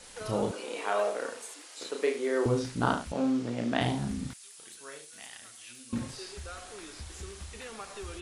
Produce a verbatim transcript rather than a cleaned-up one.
told me, however, that the big ear was not only a man,